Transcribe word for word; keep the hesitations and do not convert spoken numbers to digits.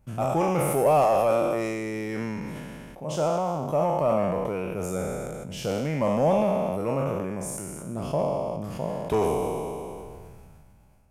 הכל מפואר, אבל כמו שאמרנו כמה פעמים בפרק הזה, משלמים המון ולא מקבלים מספיק. נכון, נכון. טוב.